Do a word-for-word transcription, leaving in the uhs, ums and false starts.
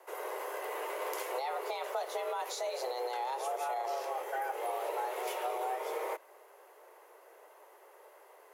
Never can't put too much seasoning in there, that's for sure.